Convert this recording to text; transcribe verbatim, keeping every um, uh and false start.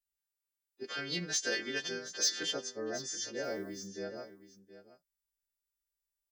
Der Premierminister erwiderte, dass Pritchards Verwandtschaft ins Leere gewesen wäre.